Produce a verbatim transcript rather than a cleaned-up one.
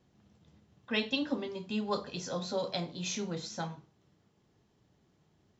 Creating community work is also an issue with some.